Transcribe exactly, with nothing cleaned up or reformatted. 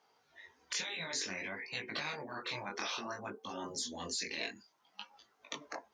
Two years later, he began working with the Hollywood Blondes once again.